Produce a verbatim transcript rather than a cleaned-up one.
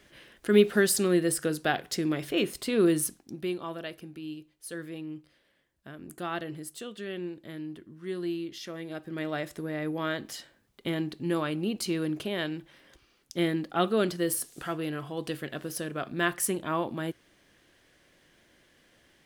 For me personally, this goes back to my faith too, is being all that I can be, serving um, God and his children, and really showing up in my life the way I want and know I need to and can. And I'll go into this probably in a whole different episode about maxing out my